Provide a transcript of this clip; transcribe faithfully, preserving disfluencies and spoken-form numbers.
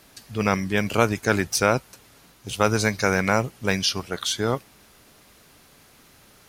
D'un ambient radicalitzat, es va desencadenar la insurrecció.